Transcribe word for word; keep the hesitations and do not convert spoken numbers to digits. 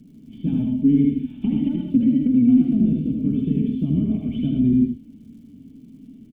South breeze. High temps today pretty nice on this uh, first day of summer, upper seventies.